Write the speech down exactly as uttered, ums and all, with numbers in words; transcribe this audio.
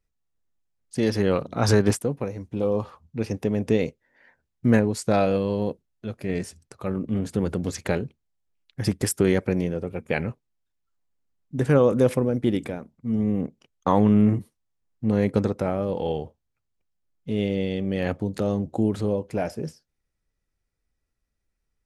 Sí, deseo hacer esto. Por ejemplo, recientemente me ha gustado lo que es tocar un instrumento musical, así que estoy aprendiendo a tocar piano. De, fero- de forma empírica, mm, aún no he contratado o eh, me he apuntado a un curso o clases.